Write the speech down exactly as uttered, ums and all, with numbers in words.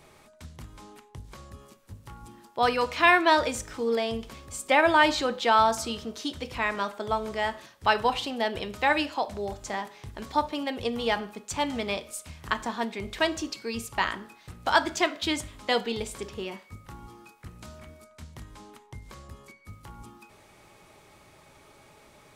While your caramel is cooling, sterilize your jars so you can keep the caramel for longer by washing them in very hot water and popping them in the oven for ten minutes at one hundred twenty degrees span. For other temperatures, they'll be listed here.